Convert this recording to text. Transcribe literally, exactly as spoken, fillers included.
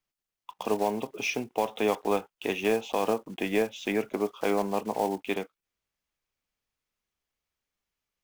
Корбанлык өчен пар тояклы — кәҗә, сарык, дөя, сыер кебек хайваннарны алу кирәк.